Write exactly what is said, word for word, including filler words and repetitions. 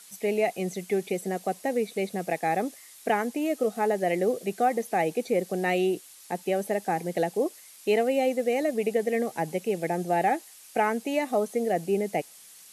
Australia institute చేసిన కొత్త విశ్లేషణ ప్రకారం ప్రాంతీయ గృహాల ధరలు రికార్డు స్థాయికి చేరుకున్నాయి. అత్యవసర కార్మికులకు ఇరవై ఐదు వేల విడిగదులను అద్దెకి ఇవ్వడం ద్వారా ప్రాంతీయ హౌసింగ్ రద్దీని తగ్గి